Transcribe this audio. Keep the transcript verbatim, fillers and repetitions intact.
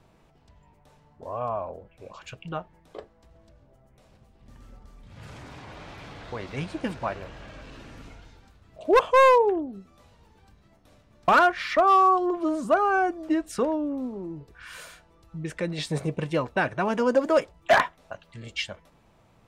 와우, 저 뜬다. 왜 내기는 말이야. Уху! Пошел в задницу! Бесконечность не предел. Так, давай, давай, давай, давай. А, отлично.